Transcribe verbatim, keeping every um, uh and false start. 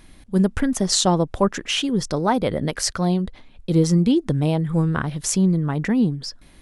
When the princess saw the portrait, she was delighted and exclaimed, "It is indeed the man whom I have seen in my dreams."